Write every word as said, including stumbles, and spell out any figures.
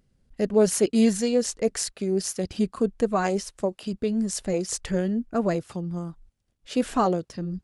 It was the easiest excuse that he could devise for keeping his face turned away from her. She followed him.